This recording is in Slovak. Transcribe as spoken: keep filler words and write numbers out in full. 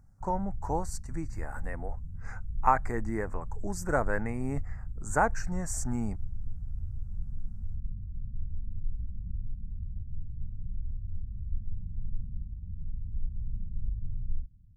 komu kosť vytiahne mu. A keď je vlk uzdravený, začne s ním.